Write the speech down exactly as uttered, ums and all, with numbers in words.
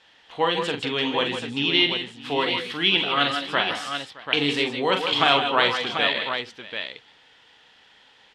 importance of doing what is needed for a free and honest press, it is a worthwhile price to pay.